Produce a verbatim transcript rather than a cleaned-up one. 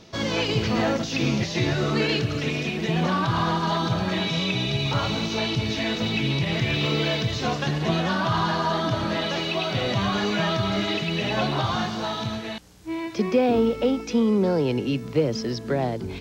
Today, eighteen million eat this as bread.